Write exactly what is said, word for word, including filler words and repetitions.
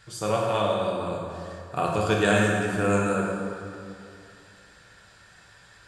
بصراحة أعتقد يعني إن دي فعلا